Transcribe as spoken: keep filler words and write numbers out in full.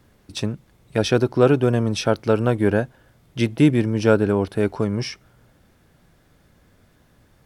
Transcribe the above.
için yaşadıkları dönemin şartlarına göre ciddi bir mücadele ortaya koymuş